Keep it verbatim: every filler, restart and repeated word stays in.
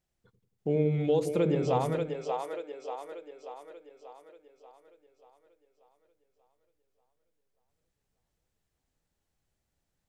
Un mostro di esame.